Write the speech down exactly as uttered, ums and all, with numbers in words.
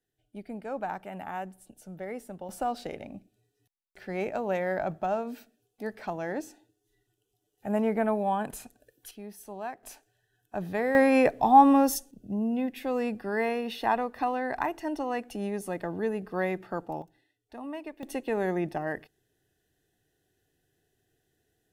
you can go back and add some very simple cell shading. Create a layer above your colors, and then you're going to want to select a very almost neutrally gray shadow color. I tend to like to use like a really gray purple. Don't make it particularly dark.